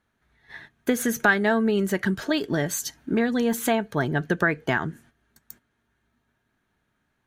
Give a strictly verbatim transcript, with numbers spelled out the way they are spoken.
This is by no means a complete list, merely a sampling of the breakdown.